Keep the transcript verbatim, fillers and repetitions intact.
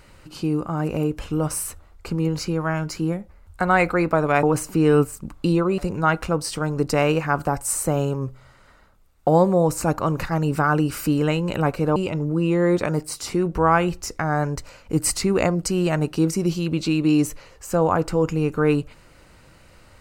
Q I A plus community around here. And I agree, by the way, it always feels eerie. I think nightclubs during the day have that same almost like uncanny valley feeling, like it and weird, and it's too bright and it's too empty and it gives you the heebie-jeebies. So I totally agree.